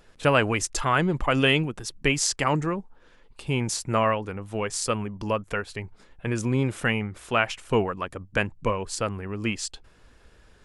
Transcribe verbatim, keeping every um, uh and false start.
Shall I waste time in parleying with this base scoundrel? Kane snarled in a voice suddenly bloodthirsty, and his lean frame flashed forward like a bent bow suddenly released.